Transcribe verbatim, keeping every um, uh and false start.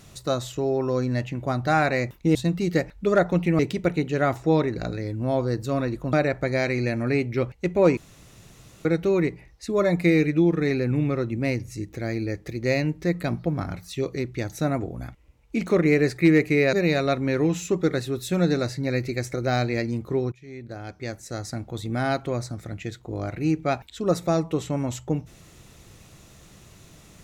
sta solo in cinquanta aree e sentite dovrà continuare chi parcheggerà fuori dalle nuove zone di continuare a pagare il noleggio e poi operatori si vuole anche ridurre il numero di mezzi tra il Tridente, Campomarzio e Piazza Navona. Il Corriere scrive che avere allarme rosso per la situazione della segnaletica stradale agli incroci da Piazza San Cosimato a San Francesco a Ripa. Sull'asfalto sono scomparsi